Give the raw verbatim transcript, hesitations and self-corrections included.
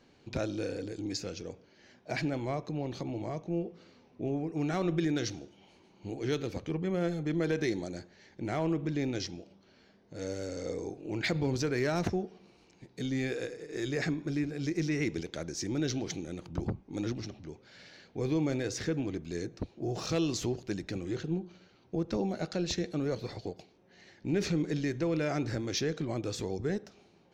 نتاع الميساج راهو احنا معاكم ونخموا معاكم ونعاونوا باللي نجموا، وجاد الفقير بما بما لديه معناها نعاونوا باللي نجموا. أه ونحبهم زاد يعرفوا اللي اللي اللي اللي عيب اللي قاعد يصير ما نجموش نقبلوه ما نجموش نقبلوه. وهذوما ناس خدموا البلاد وخلصوا وقت اللي كانوا يخدموا، وتو ما اقل شيء انه ياخذوا حقوقهم. نفهم اللي الدوله عندها مشاكل وعندها صعوبات،